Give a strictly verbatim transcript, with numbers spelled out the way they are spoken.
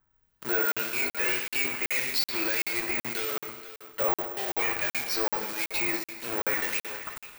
The Ringitai Plains lie within the Taupo volcanic zone, which is widening.